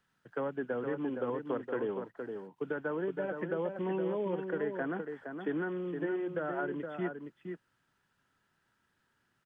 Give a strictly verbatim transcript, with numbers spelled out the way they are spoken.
کله د دورې موږ دعوت ورکړی و خو د دورې داسې دعوت موږ نه ورکړی که نه چې نن دی د آرمي چیف